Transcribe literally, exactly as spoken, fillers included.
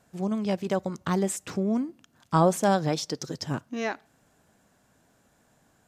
Wohnungen ja wiederum alles tun, außer Rechte Dritter. Ja.